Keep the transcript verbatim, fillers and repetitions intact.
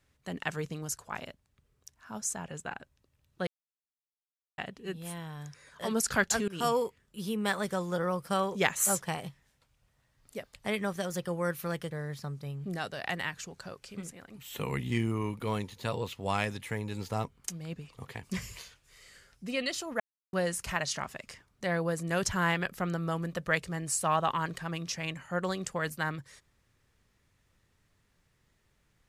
Then everything was quiet. How sad is that? Like, it's yeah. almost a, cartoony. A coat, he meant like a literal coat? Yes. Okay. Yep. I didn't know if that was like a word for like a or something. No, the, an actual coat came hmm. sailing. So are you going to tell us why the train didn't stop? Maybe. Okay. The initial wreck was catastrophic. There was no time from the moment the brakemen saw the oncoming train hurtling towards them